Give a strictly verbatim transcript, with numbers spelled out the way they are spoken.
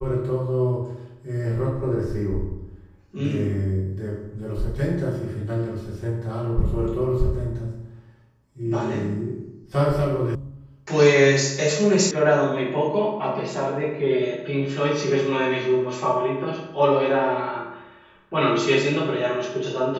sobre todo eh, rock progresivo mm. de, de, de los setenta y final de los sesenta, algo, sobre todo los setenta. Y, vale. ¿Sabes algo de eso? Pues es un explorado muy poco, a pesar de que Pink Floyd sí que es uno de mis grupos favoritos, o lo era, bueno, lo sigue siendo, pero ya no lo escucho tanto.